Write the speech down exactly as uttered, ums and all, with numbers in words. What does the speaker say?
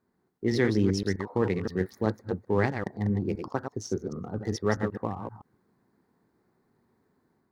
Iserley's recordings reflect the breadth and the eclecticism of his repertoire.